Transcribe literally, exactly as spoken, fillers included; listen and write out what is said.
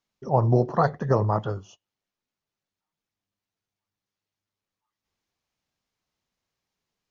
on more practical matters.